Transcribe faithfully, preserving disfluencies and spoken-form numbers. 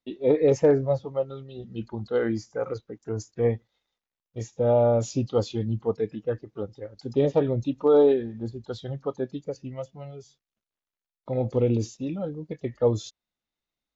Y e- ese es más o menos mi, mi punto de vista respecto a este, esta situación hipotética que planteaba. ¿Tú tienes algún tipo de, de situación hipotética así más o menos como por el estilo? Algo que te cause.